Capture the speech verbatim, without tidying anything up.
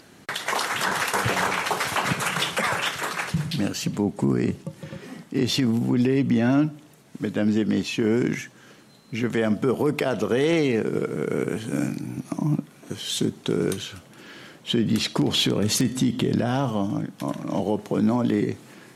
Merci beaucoup. Et, et si vous voulez bien, mesdames et messieurs, je, je vais un peu recadrer euh, cette, ce discours sur l'esthétique et l'art en, en reprenant les,